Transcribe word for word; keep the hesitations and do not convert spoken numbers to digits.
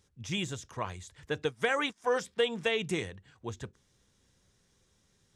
Jesus Christ, that the very first thing they did was to